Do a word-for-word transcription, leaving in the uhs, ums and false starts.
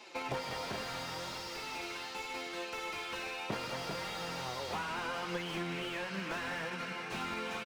Oh, I'm a union man.